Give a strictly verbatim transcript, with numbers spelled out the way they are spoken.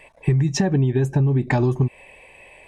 En dicha avenida están ubicados